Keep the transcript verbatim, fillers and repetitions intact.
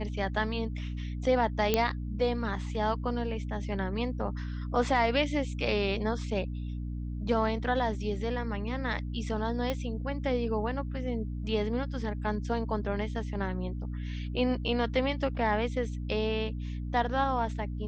universidad también se batalla demasiado con el estacionamiento. O sea, hay veces que, no sé, yo entro a las diez de la mañana y son las nueve cincuenta y digo, bueno, pues en diez minutos alcanzo a encontrar un estacionamiento. Y, y no te miento que a veces he tardado hasta quince